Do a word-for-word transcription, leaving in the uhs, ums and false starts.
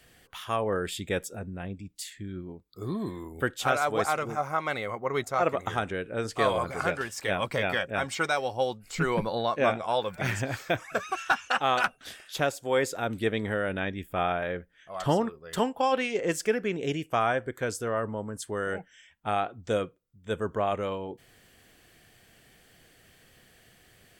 power, she gets a ninety-two. Ooh. For chest out, voice. Out of how, how many? What are we talking about? Out of one hundred. On a scale oh, of one hundred yeah. scale. Yeah, okay, yeah, good. Yeah. I'm sure that will hold true among yeah. all of these. uh, chest voice, I'm giving her a ninety-five. Oh, tone tone quality is going to be an eighty-five because there are moments where uh, the the vibrato